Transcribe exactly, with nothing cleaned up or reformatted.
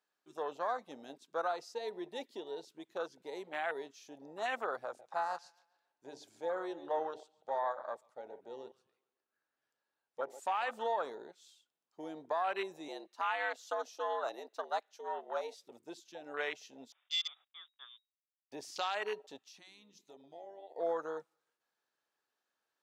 those arguments, but I say ridiculous because gay marriage should never have passed this very lowest bar of credibility. But five lawyers who embody the entire social and intellectual waste of this generation decided to change the moral order